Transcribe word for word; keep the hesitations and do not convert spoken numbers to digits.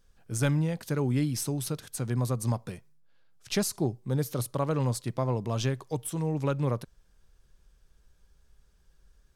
Země, kterou její soused chce vymazat z mapy. V Česku ministr spravedlnosti Pavel Blažek odsunul v lednu ratifikaci